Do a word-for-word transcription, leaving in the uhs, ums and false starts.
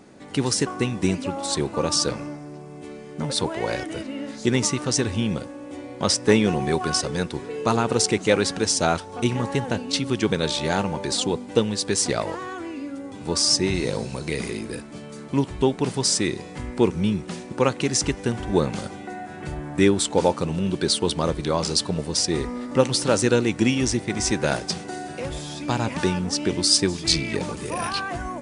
que você tem dentro do seu coração. Não sou poeta e nem sei fazer rima, mas tenho no meu pensamento palavras que quero expressar em uma tentativa de homenagear uma pessoa tão especial. Você é uma guerreira. Lutou por você, por mim e por aqueles que tanto ama. Deus coloca no mundo pessoas maravilhosas como você para nos trazer alegrias e felicidade. Parabéns pelo seu dia, mulher.